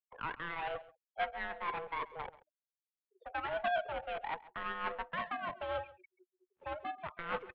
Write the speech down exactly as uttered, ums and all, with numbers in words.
or I did not that investment. So the way that you can do this, uh, the first thing would be simply to ask